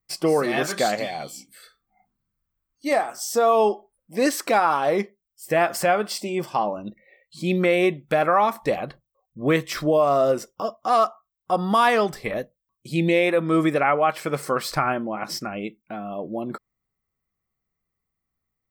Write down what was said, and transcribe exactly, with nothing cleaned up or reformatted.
story Savage this guy Steve. has. Yeah, so this guy, Sa- Savage Steve Holland, he made Better Off Dead, which was a, a, a mild hit. He made a movie that I watched for the first time last night, uh, one